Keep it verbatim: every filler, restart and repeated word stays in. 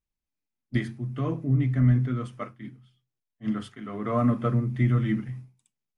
Disputó únicamente dos partidos, en los que logró anotar un tiro libre.